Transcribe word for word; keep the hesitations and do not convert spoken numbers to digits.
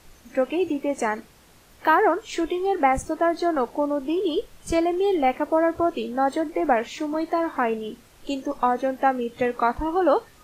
পুত্রকেই দিতে চান, কারণ শুটিংয়ের ব্যস্ততার জন্য কোনোদিনই ছেলেমেয়ের লেখাপড়ার প্রতি নজর দেবার সময় তার হয়নি। কিন্তু অজন্তা মিত্রের কথা হলো